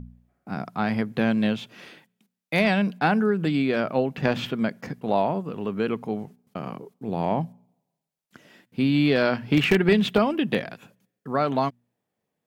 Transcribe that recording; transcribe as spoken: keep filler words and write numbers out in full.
uh, I have done this. And under the uh, Old Testament law, the Levitical uh, law, he uh, he should have been stoned to death right along